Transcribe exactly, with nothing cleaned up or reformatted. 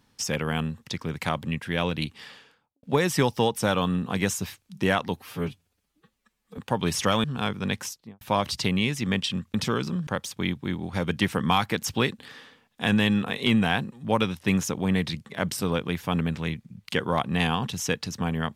said around particularly the carbon neutrality. Where's your thoughts at on, I guess, the, the outlook for probably Australia over the next you know, five to ten years? You mentioned tourism. Perhaps we, we will have a different market split. And then in that, what are the things that we need to absolutely fundamentally get right now to set Tasmania up